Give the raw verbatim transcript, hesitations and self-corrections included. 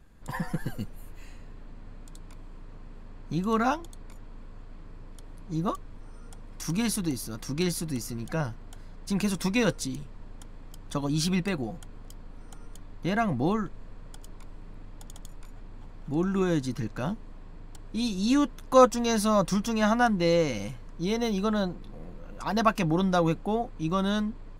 이거랑 이거? 두 개일 수도 있어. 두 개일 수도 있으니까 지금 계속 두 개였지. 저거 이십일 빼고 얘랑 뭘 뭘 넣어야지 될까? 이 이웃 거 중에서 둘 중에 하나인데 얘는 이거는 아내밖에 모른다고 했고 이거는